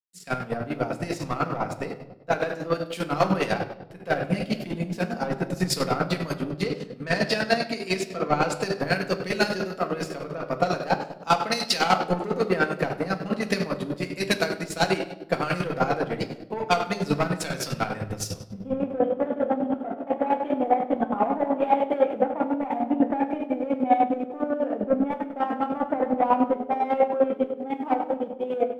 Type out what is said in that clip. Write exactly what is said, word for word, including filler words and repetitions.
ਇਸ ਕਾਮਯਾਬੀ ਵਾਸਤੇ, ਇਸ ਮਾਣ ਵਾਸਤੇ ਤੁਹਾਡਾ ਜਦੋਂ ਚੁਣਾਵ ਹੋਇਆ ਤੇ ਤੁਹਾਡੀਆਂ ਕੀ ਫੀਲਿੰਗਸ ਹਨ? ਅੱਜ ਤਾਂ ਤੁਸੀਂ ਸੁਡਾਨ 'ਚ ਮੌਜੂਦ ਜੇ। ਮੈਂ ਚਾਹੁੰਦਾ ਕਿ ਇਸ ਪ੍ਰਵਾਸ ਤੇ ਬਹਿਣ ਤੋਂ ਪਹਿਲਾਂ ਜਦੋਂ ਤੁਹਾਨੂੰ ਇਸ ਖਬਰ ਦਾ ਪਤਾ ਲੱਗਾ, ਆਪਣੇ ਚਾਰ ਕੋਟੋ ਤੋਂ ਬਿਆਨ ਕਰਦੇ ਹਾਂ। ਹੁਣ ਜਿੱਥੇ ਮੌਜੂਦ ਜੇ ਇੱਥੇ ਤੱਕ ਦੀ ਸਾਰੀ ਕਹਾਣੀ ਰੁਦਾਦ ਹੈ ਜਿਹੜੀ ਉਹ ਆਪਣੀ ਜ਼ੁਬਾਨੀ ਸਾਡੇ ਸੁਣਾ ਲਿਆ। ਦੱਸੋ ਜੀ। ਬਿਲਕੁਲ, ਜਦੋਂ ਮੈਨੂੰ ਪਤਾ ਲੱਗਾ ਕਿ ਮੇਰਾ ਚੁਣਾਵ ਹੋ ਗਿਆ ਹੈ ਤੇ ਇੱਕਦਮ ਮੈਂ ਇਹ ਵੀ ਲੱਗਾ ਕਿ ਜਿਵੇਂ ਮੈਂ ਬਿਲਕੁਲ ਦੁਨੀਆ ਦਾ ਕਾਰਨਾਮਾ ਸਰੰਜਾਮ ਦਿੱਤਾ ਹੈ, ਕੋਈ ਟ੍ਰੀਟਮੈਂਟ ਹਾਸਲ ਕੀਤੀ ਹੈ,